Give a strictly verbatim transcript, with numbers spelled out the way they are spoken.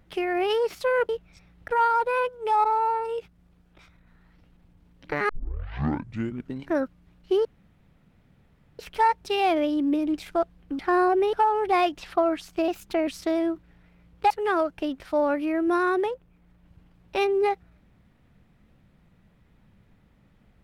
Curator Crawling Noise. He's got Jerry Mills for Tommy or likes for Sister Sue. That's looking for your mommy. And the